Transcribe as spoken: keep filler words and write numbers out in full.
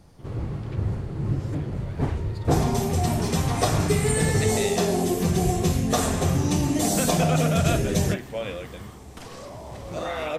It's pretty funny looking. Uh,